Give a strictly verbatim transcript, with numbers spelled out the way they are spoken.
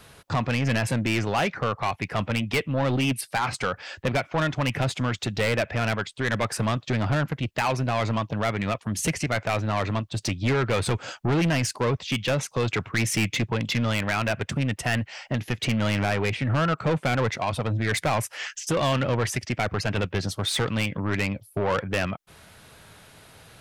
companies and S M Bs like Her Coffee Company get more leads faster. They've got four hundred twenty customers today that pay on average three hundred bucks a month, doing one hundred fifty thousand dollars a month in revenue, up from sixty-five thousand dollars a month just a year ago. So really nice growth. She just closed her pre-seed two point two million round at between a ten and fifteen million valuation. Her and her co-founder, which also happens to be her spouse, still own over sixty-five percent of the business. We're certainly rooting for them.